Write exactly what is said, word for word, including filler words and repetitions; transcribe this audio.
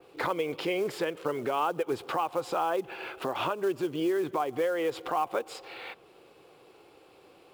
coming king sent from God that was prophesied for hundreds of years by various prophets.